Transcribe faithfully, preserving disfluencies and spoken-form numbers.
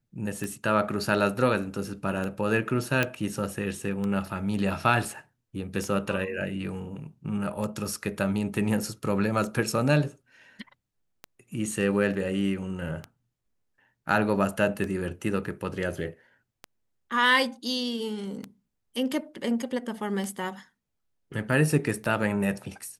necesitaba cruzar las drogas, entonces para poder cruzar quiso hacerse una familia falsa y empezó a traer ahí un, una- otros que también tenían sus problemas personales y se vuelve ahí una, algo bastante divertido que podrías ver. Ay, ¿y en qué, en qué plataforma estaba? Me parece que estaba en Netflix.